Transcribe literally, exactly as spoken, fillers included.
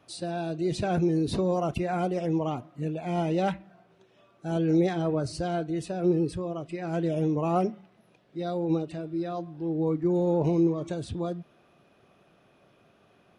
السادسة من سورة آل عمران، الآية المئة والسادسة من سورة آل عمران: يوم تبيض وجوه وتسود.